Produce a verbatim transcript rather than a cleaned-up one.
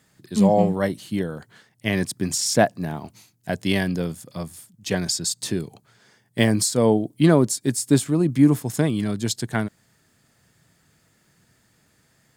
is mm-hmm. all right here, and it's been set now at the end of, of Genesis two. And so, you know, it's it's this really beautiful thing, you know, just to kind of